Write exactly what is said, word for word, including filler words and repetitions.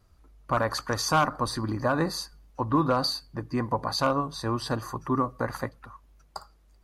Para expresar posibilidades o dudas de tiempo pasado se usa el futuro perfecto.